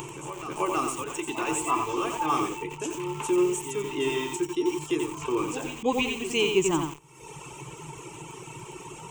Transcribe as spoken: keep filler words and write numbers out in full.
Oradan sonra Tekirdağ, İstanbul olarak devam etmekte. Tüm Türkiye'de iki kez dolanacak. Bu bir müzeyi gezen.